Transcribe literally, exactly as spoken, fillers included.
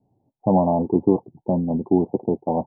samal ajal kui suurtest on nagu uursa Kreeka